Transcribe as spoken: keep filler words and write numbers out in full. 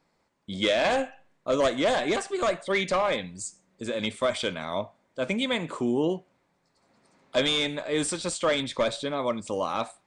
Yeah? I was like, yeah, he asked me like three times. Is it any fresher now? I think he meant cool. I mean, it was such a strange question, I wanted to laugh.